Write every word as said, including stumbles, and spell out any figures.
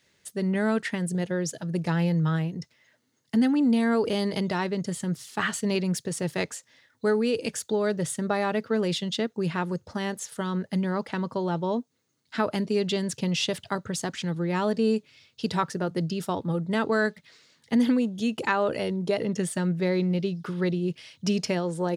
the neurotransmitters of the Gaian mind. And then we narrow in and dive into some fascinating specifics where we explore the symbiotic relationship we have with plants from a neurochemical level, how entheogens can shift our perception of reality. He talks about the default mode network. And then we geek out and get into some very nitty-gritty details like